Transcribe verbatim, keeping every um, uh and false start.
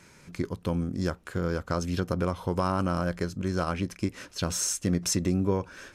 o tom, jak, jaká zvířata byla chována, jaké byly zážitky třeba s těmi psy dingo,